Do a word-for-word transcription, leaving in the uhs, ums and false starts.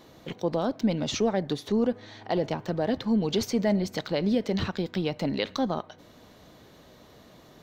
القضاة من مشروع الدستور الذي اعتبرته مجسداً لاستقلالية حقيقية للقضاء.